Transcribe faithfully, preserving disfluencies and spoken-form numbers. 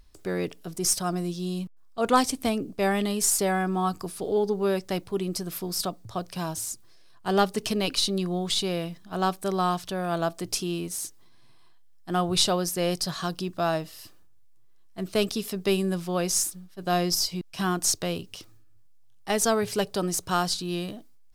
spirit of this time of the year. I would like to thank Berenice, Sarah and Michael for all the work they put into the Full Stop podcast. I love the connection you all share. I love the laughter. I love the tears. And I wish I was there to hug you both. And thank you for being the voice for those who can't speak. As I reflect on this past year,